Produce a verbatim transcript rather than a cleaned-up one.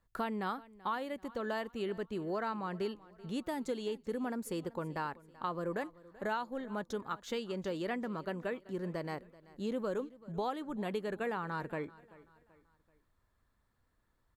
கண்ணா ஆயிரத்தி தொள்ளாயிரத்தி எழுபத்தி ஓராம் ஆண்டில் கீதாஞ்சலியை திருமணம் செய்து கொண்டார். அவருடன் ராகுல் மற்றும் அக்ஷய் என்ற இரண்டு மகன்கள் இருந்தனர். இருவரும் பாலிவுட் நடிகர்கள் ஆனார்கள்.